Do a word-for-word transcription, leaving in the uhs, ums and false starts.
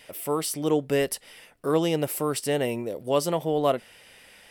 First little bit early in the first inning, there wasn't a whole lot of